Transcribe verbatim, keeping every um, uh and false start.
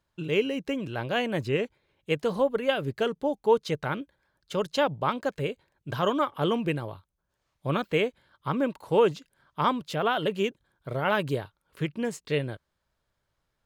ᱞᱟᱹᱭ ᱞᱟᱹᱭᱛᱮᱧ ᱞᱟᱸᱜᱟ ᱮᱱᱟ ᱡᱮ ᱮᱛᱚᱦᱚᱵ ᱨᱮᱭᱟᱜ ᱵᱤᱠᱚᱞᱯᱚ ᱠᱚ ᱪᱮᱛᱟᱱ ᱪᱚᱨᱪᱟ ᱵᱟᱝ ᱠᱟᱛᱮ ᱫᱷᱟᱨᱚᱱᱟ ᱟᱞᱚᱢ ᱵᱮᱱᱟᱣᱟ, ᱚᱱᱟᱛᱮ ᱟᱢᱮᱢ ᱠᱷᱚᱡ ᱟᱢ ᱪᱟᱞᱟᱜ ᱞᱟᱹᱜᱤᱫ ᱨᱟᱲᱟ ᱜᱮᱭᱟ ᱾ (Fitness trainer)